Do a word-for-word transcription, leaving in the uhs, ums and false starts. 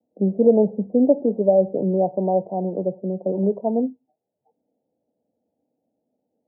Wie viele Menschen sind auf diese Weise im Meer von Mauretanien oder Senegal umgekommen?